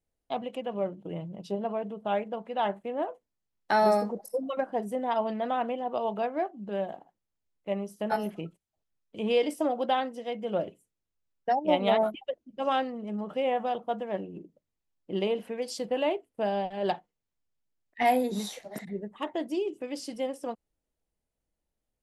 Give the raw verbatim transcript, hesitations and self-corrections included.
قبل كده برضو يعني، عشان انا برضو صعيدة وكده عارفينها. بس اه. كنت اول مرة اخزنها او ان انا اعملها بقى واجرب، آه، كان السنة اللي اه. فاتت. هي لسه موجودة عندي لغاية دلوقتي. لا يعني والله. عندي، بس طبعا الملوخية بقى الخضراء اللي هي الفريش طلعت فلا. اي. لسه عندي، بس حتى دي الفريش دي أنا لسه